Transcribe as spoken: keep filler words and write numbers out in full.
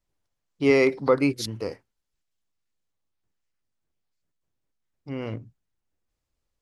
ये एक बड़ी हिंट है। हम्म।